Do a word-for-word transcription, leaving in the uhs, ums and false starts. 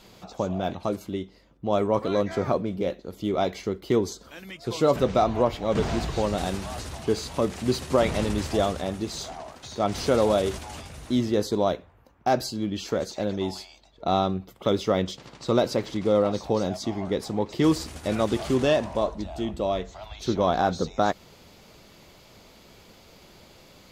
point, man. Hopefully my rocket launcher will help me get a few extra kills. So straight off the bat, I'm rushing over to this corner and just hope just spraying enemies down and just gun straight away. Easy as you like. Absolutely shreds enemies um, close range. So let's actually go around the corner and see if we can get some more kills. Another kill there, but we do die to a guy at the back.